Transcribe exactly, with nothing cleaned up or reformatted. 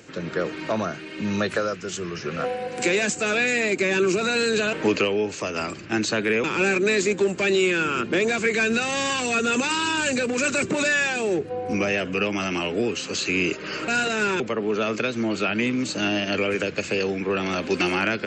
Tanqueu. Home, m'he quedat desil·lusionat. Que ja està bé, que a nosaltres... Ho trobo fatal. Ens sap greu. A l'Ernest i companyia. Vinga, fricandó, endavant, que vosaltres podeu! Vaya broma de mal gust, o sigui... Ara. Per vosaltres, molts ànims. Eh, és la veritat que fèieu un programa de puta mare.